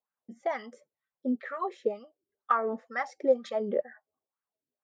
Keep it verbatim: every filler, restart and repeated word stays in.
Consent and coercion are of masculine gender.